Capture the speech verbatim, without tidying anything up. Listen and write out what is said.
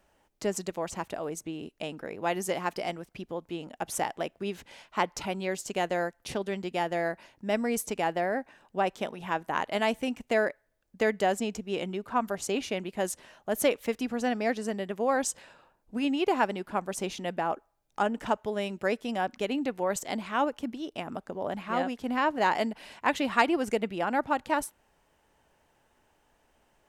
does a divorce have to always be angry? Why does it have to end with people being upset? Like, we've had ten years together, children together, memories together. Why can't we have that? And I think there there does need to be a new conversation, because let's say fifty percent of marriages end in a divorce. We need to have a new conversation about uncoupling, breaking up, getting divorced, and how it can be amicable and how yep. we can have that. And actually, Heidi was going to be on our podcast